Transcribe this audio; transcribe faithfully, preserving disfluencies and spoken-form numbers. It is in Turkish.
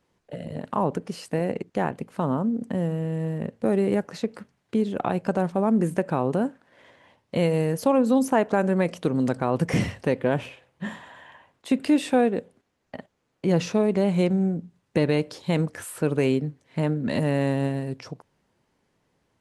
E, aldık işte geldik falan. E, böyle yaklaşık bir ay kadar falan bizde kaldı. E, sonra biz onu sahiplendirmek durumunda kaldık tekrar. Çünkü şöyle ya şöyle hem bebek hem kısır değil hem e, çok